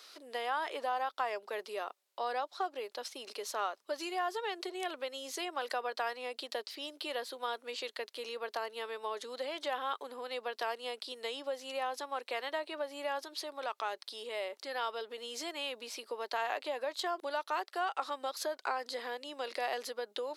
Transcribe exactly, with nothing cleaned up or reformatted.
नया इदारा कायम कर दिया। और अब खबरें तफसील के साथ। वज़ीर आज़म एंथनी अल्बनीज़े मल्का बरतानिया की तदफीन की रसूमात में शिरकत के लिए बरतानिया में मौजूद है, जहां उन्होंने बरतानिया की नई वज़ीर आज़म और कनाडा के वज़ीर आज़म से मुलाकात की है। जनाब अल्बनीज़े ने ए बी सी को बताया कि अगरचे मुलाकात का अहम मकसद आन जहानी मल्का एलिज़ाबेथ दोम